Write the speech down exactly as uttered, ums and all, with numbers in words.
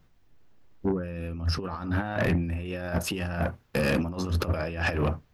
ومشهور عنها إن هي فيها آه، مناظر طبيعية حلوة.